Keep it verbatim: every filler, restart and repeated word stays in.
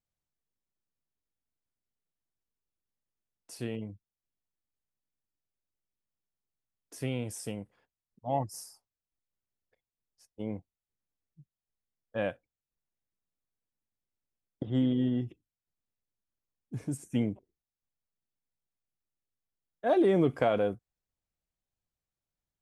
Sim, sim, sim. Nossa, sim. É. E sim. É lindo, cara.